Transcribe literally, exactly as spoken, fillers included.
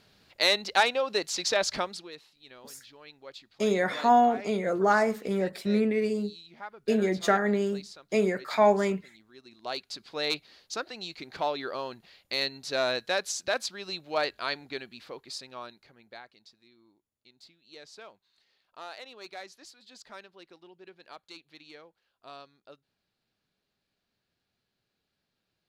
And I know that success comes with, you know, enjoying what you're in playing, your but home, in I your life, personally in your think that community, you have a in better your time when you play journey, something in your original, calling. something you really like to play, something you can call your own. And uh, that's that's really what I'm going to be focusing on coming back into the into E S O. Uh, anyway, guys, this was just kind of like a little bit of an update video. Um, a